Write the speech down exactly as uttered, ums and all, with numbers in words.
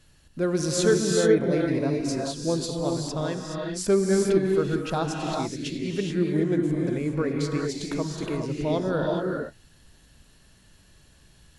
There was a certain married lady in Ephesus once upon a time, so noted for her chastity that she even drew women from the neighboring states to come to gaze upon her.